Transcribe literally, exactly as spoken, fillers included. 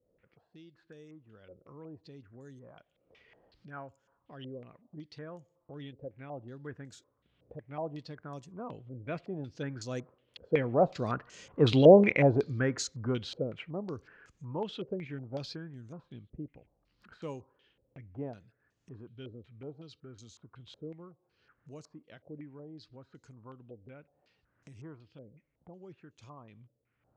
at the seed stage, you're at an early stage, where are you at? Now, are you a retail or are you in technology? Everybody thinks technology, technology. No, investing in things like, say, a restaurant, as long as it makes good sense. Remember, most of the things you're investing in, you're investing in people. So, again, is it business to business, business to consumer? What's the equity raise? What's the convertible debt? And here's the thing. Don't waste your time